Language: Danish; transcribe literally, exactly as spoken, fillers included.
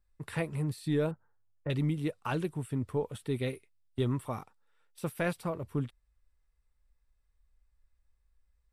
omkring hende siger, at Emilie aldrig kunne finde på at stikke af hjemmefra, så fastholder politiet